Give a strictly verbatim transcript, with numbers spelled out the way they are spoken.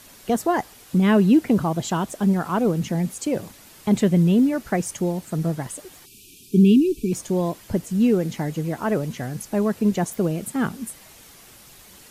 Guess what? Now you can call the shots on your auto insurance too. Enter the Name Your Price tool from Progressive. The Name Your Price tool puts you in charge of your auto insurance by working just the way it sounds.